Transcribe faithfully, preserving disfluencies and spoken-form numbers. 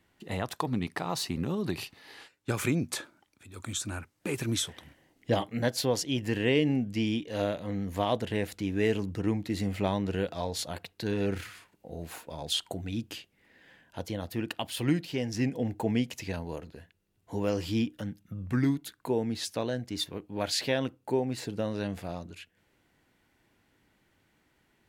Hij had communicatie nodig. Jouw vriend, videokunstenaar Peter Misselton. Ja, net zoals iedereen die uh, een vader heeft die wereldberoemd is in Vlaanderen als acteur of als komiek, had hij natuurlijk absoluut geen zin om komiek te gaan worden. Hoewel Guy een bloedkomisch talent is, waarschijnlijk komischer dan zijn vader.